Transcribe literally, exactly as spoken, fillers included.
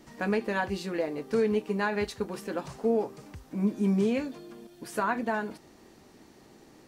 pa imejte radi življenje. To je nekaj največ, kar boste lahko imeli vsak dan.